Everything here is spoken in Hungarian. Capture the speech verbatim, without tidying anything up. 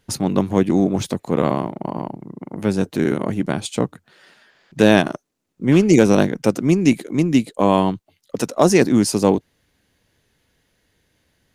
azt mondom, hogy ú, most akkor a, a vezető a hibás csak. De mi mindig az a leg... Tehát mindig, mindig a... Tehát azért ülsz az autó